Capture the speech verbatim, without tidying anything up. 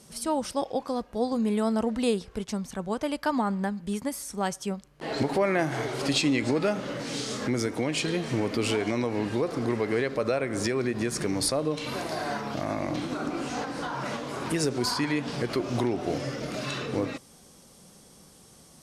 Все ушло около полумиллиона рублей, причем сработали командно, бизнес с властью. Буквально в течение года мы закончили, вот уже на Новый год, грубо говоря, подарок сделали детскому саду э, и запустили эту группу. Вот.